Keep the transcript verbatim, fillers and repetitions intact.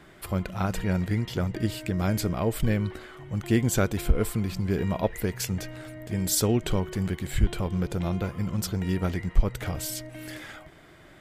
Freund Adrian Winkler und ich gemeinsam aufnehmen und gegenseitig veröffentlichen wir immer abwechselnd den Soul Talk, den wir geführt haben miteinander in unseren jeweiligen Podcasts.